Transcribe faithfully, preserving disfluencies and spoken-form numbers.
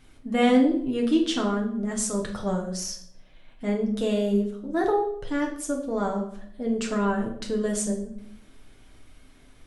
Then Yuki-chan nestled close and gave little pats of love and tried to listen.